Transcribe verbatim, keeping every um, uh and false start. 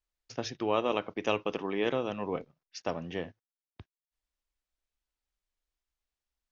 Està situada a la capital petroliera de Noruega, Stavanger.